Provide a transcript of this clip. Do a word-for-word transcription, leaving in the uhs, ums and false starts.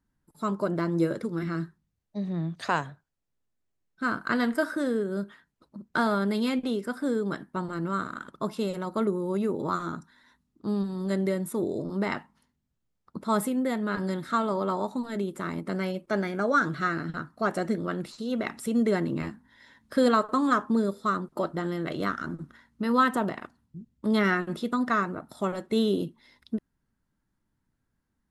ความกดดันเยอะถูกไหมคะ อือหือค่ะค่ะอันนั้นก็คือเอ่อในแง่ดีก็คือเหมือนประมาณว่าโอเคเราก็รู้อยู่ว่าอืมเงินเดือนสูงแบบพอสิ้นเดือนมาเงินเข้าเราเราก็คงจะดีใจแต่ในแต่ในระหว่างทางอะค่ะกว่าจะถึงวันที่แบบสิ้นเดือนอย่างเงี้ยคือเราต้องรับมือความกดดันหลายๆอย่างไม่ว่าจะแบบงานที่ต้องการแบบควอลิตี้